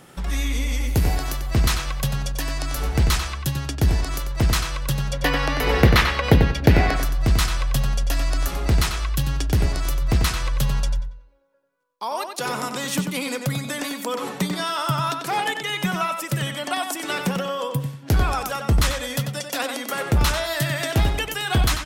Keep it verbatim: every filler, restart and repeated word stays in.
शौकीन पींदे नी फरूटियां खड़ के गलासी ते गंडासी ना करो काला जादू मेरे उत्ते करी बैठा है रंग तेरा